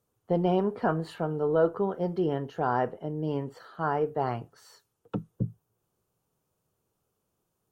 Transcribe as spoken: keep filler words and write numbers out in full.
The name comes from the local Indian tribe and means "high banks".